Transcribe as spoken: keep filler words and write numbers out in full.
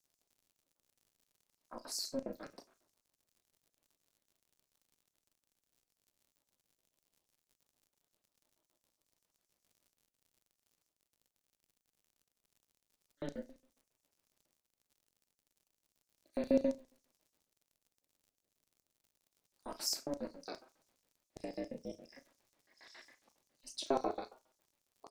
あ、そうなんだ。うん。へえ。あ、そうなんだ。へえ、いいね。じゃあ、